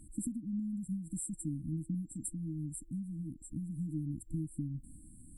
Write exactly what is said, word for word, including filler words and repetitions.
She said it reminded her of the city and of merchants' lives overlooked, overhidden in its perfume.